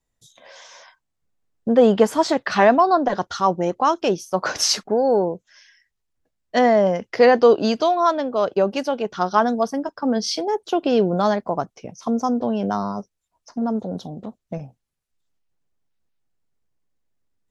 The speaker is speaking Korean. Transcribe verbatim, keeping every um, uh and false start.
근데 이게 사실 갈 만한 데가 다 외곽에 있어가지고, 예, 그래도 이동하는 거, 여기저기 다 가는 거 생각하면 시내 쪽이 무난할 것 같아요. 삼산동이나 성남동 정도? 네.